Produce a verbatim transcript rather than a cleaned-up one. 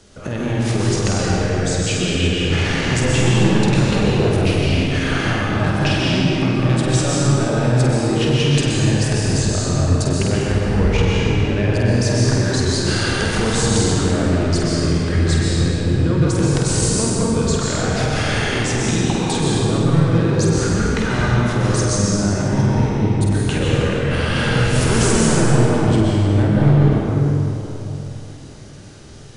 And for its dire situation, is that you need to calculate F G. F G is for some that has a relationship to mass system. It's a direct proportion, and as mass increases, the forces of gravity is going to increase with it. Notice that the slope of this graph is equal to the number that is the common forces in nine units per kilogram. The first thing I want you to remember